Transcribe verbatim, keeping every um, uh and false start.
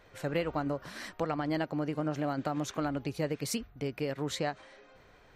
febrero, cuando por la mañana, como digo, nos levantamos con la noticia de que sí, de que Rusia